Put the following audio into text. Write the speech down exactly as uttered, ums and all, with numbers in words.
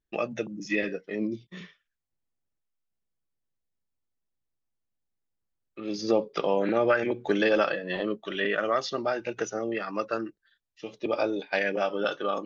مؤدب بزيادة، فاهمني؟ بالظبط اه. انما بقى ايام الكليه لا، يعني ايام الكليه انا بقى اصلا بعد ثالثه ثانوي عامه شفت بقى الحياه، بقى بدات بقى